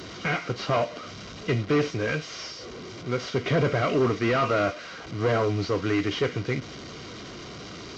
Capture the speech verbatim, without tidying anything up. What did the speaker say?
at the top in business, let's forget about all of the other realms of leadership and think